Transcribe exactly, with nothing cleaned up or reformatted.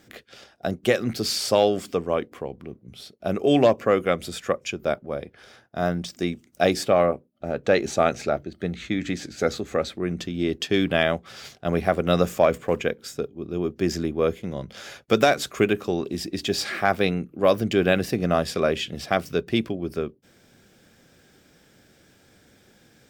and get them to solve the right problems. And all our programs are structured that way. And the A-Star uh, Data Science Lab has been hugely successful for us. We're into year two now, and we have another five projects that, that we're busily working on. But that's critical, is, is just having, rather than doing anything in isolation, is have the people with the